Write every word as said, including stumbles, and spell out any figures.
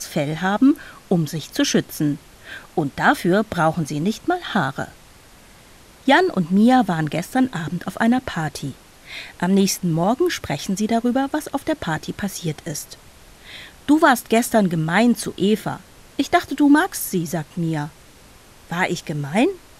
Fell haben, um sich zu schützen. Und dafür brauchen sie nicht mal Haare. Jan und Mia waren gestern Abend auf einer Party. Am nächsten Morgen sprechen sie darüber, was auf der Party passiert ist. »Du warst gestern gemein zu Eva. Ich dachte, du magst sie«, sagt Mia. »War ich gemein?«